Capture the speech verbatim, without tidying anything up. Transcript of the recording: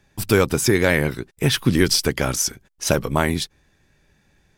O Toyota C H R é escolher destacar-se. Saiba mais